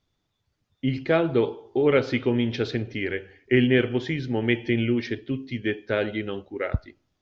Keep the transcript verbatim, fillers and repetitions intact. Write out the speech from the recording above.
Il caldo ora si comincia a sentire e il nervosismo mette in luce tutti i dettagli non curati.